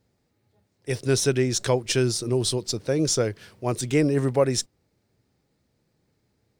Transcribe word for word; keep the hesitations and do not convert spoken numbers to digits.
ethnicities, cultures, and all sorts of things. So once again, everybody's